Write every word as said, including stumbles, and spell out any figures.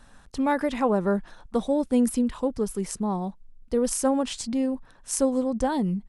To Margaret, however, the whole thing seemed hopelessly small. There was so much to do, so little done.